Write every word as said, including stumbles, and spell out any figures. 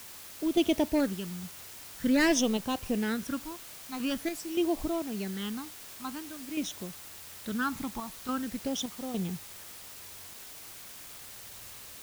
Ούτε και τα πόδια μου. Χρειάζομαι κάποιον άνθρωπο να διαθέσει λίγο χρόνο για μένα, μα δεν τον βρίσκω. Τον άνθρωπο αυτόν επί τόσα χρόνια.